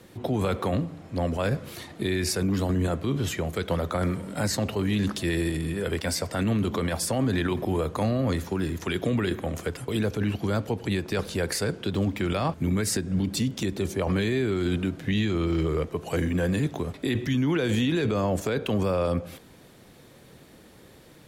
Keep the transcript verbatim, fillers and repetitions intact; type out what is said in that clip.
Co-vacant d'Ambray, et ça nous ennuie un peu parce qu'en fait on a quand même un centre-ville qui est avec un certain nombre de commerçants, mais les locaux vacants, il faut les, il faut les combler quoi, en fait. Il a fallu trouver un propriétaire qui accepte, donc là nous met cette boutique qui était fermée euh, depuis euh, à peu près une année quoi. Et puis nous la ville, eh ben en fait on va